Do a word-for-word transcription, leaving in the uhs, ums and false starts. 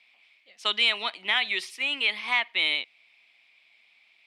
Yeah. So then one, now you're seeing it happen